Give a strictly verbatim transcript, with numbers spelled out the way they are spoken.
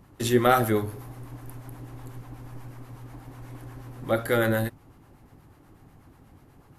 De Marvel. Bacana.